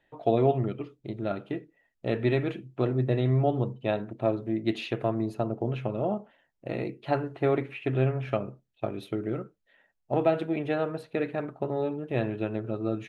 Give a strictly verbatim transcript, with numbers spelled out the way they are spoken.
kolay olmuyordur illaki. Eee, birebir böyle bir deneyimim olmadı. Yani bu tarz bir geçiş yapan bir insanla konuşmadım ama eee, kendi teorik fikirlerimi şu an sadece söylüyorum. Ama bence bu incelenmesi gereken bir konu olabilir yani üzerine biraz daha